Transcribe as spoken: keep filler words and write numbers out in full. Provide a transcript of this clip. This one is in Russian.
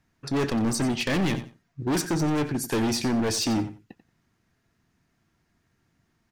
ответом на замечания, высказанные представителем России.